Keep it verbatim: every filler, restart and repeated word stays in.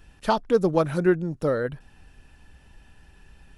Chapter the one hundred and third.